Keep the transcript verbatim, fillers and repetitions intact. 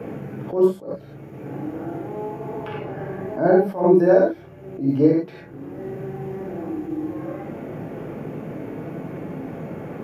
whole square, and from there we get